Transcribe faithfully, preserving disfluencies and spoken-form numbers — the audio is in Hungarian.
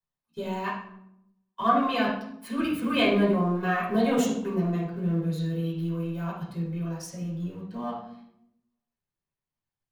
Ugye, ami miatt Friuli Friuli egy nagyon má nagyon sok mindenben különböző régió így a a többi olasz régiótól.